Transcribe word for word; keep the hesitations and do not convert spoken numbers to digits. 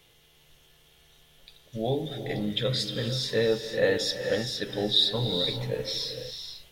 Wolf and Justman served as principal songwriters.